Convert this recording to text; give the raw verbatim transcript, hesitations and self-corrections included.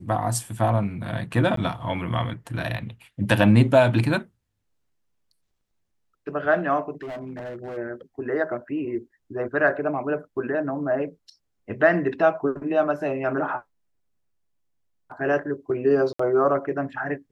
بقى عزف فعلا آه، كده لا عمري ما عملت. لا يعني انت غنيت بقى قبل كده؟ كنت بغني، اه كنت يعني وفي الكليه كان في زي فرقه كده معموله في الكليه، ان هم ايه، الباند بتاع الكليه مثلا يعملوا حفلات للكليه صغيره كده، مش عارف